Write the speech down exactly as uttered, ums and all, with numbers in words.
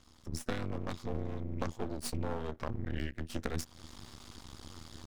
постоянно находятся новые там и какие-то